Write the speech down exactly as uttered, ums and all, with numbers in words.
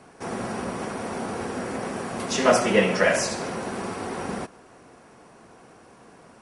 She must be getting dressed.